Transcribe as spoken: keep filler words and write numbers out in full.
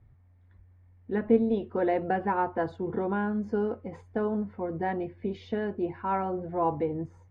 La pellicola è basata sul romanzo "A Stone for Danny Fisher" di Harold Robbins.